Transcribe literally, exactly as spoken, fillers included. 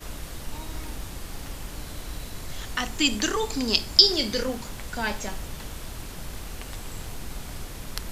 А ты друг мне и не друг, Катя.